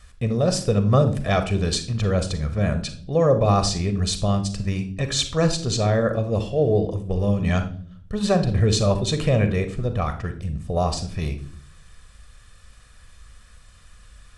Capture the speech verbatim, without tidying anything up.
In less than a month after this interesting event, Laura Bassi, in response to the expressed desire of the whole of Bologna, presented herself as a candidate for the doctorate in philosophy.